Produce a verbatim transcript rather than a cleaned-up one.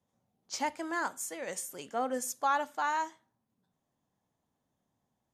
Check him out. Seriously. Go to Spotify.